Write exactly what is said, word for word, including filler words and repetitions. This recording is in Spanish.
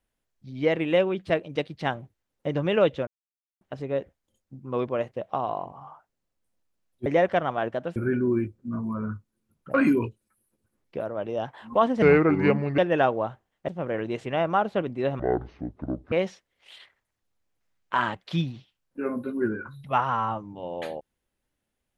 Jerry Lewis, Cha- Jackie Chan. En dos mil ocho. Así que me voy por este. Ah, el día del carnaval, el catorce. Jerry Lewis, no, bueno. Código. Qué barbaridad. ¿Cuándo se celebra el Día Mundial del Agua? En febrero, el diecinueve de marzo, el veintidós de marzo, creo que es aquí. Yo no tengo idea. Vamos.